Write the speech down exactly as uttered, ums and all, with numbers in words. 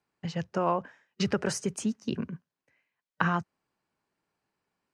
že to, že to prostě cítím. A